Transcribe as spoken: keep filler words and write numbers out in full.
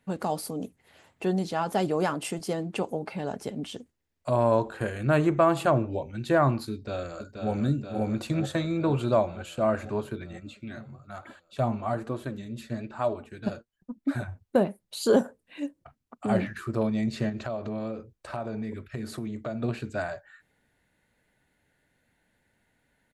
会告诉你，就是你只要在有氧区间就 OK 了，减脂。OK，那一般像我们这样子的，我们我们听声音都知道我们是二十多岁的年轻人嘛。那像我们二十多岁年轻人，他我觉得对，是，嗯，二十出头年轻人差不多，他的那个配速一般都是在